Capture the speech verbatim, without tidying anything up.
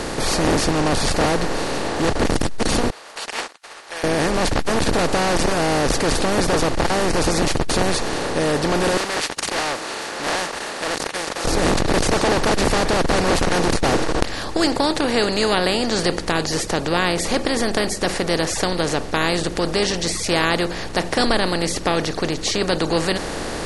eficiência no nosso estado. E é por isso é, nós podemos tratar as, as questões das A P A Es, dessas instituições, é, de maneira emergencial. Né? Elas, a gente precisa colocar de fato a A P A E no orçamento do Estado. O encontro reuniu, além dos deputados estaduais, representantes da Federação das A P A Es, do Poder Judiciário, da Câmara Municipal de Curitiba, do Governo